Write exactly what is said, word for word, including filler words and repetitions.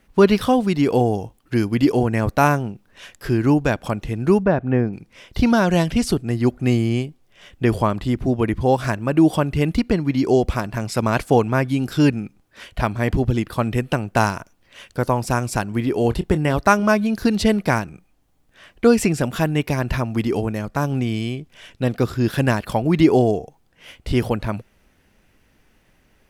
Vertical Video หรือวิดีโอแนวตั้งคือรูปแบบคอนเทนต์รูปแบบหนึ่งที่มาแรงที่สุดในยุคนี้โดยความที่ผู้บริโภคหันมาดูคอนเทนต์ที่เป็นวิดีโอผ่านทางสมาร์ทโฟนมากยิ่งขึ้นทำให้ผู้ผลิตคอนเทนต์ต่างๆก็ต้องสร้างสรรค์วิดีโอที่เป็นแนวตั้งมากยิ่งขึ้นเช่นกันโดยสิ่งสำคัญในการทำวิดีโอแนวตั้งนี้นั่นก็คือขนาดของวิดีโอที่คนทำ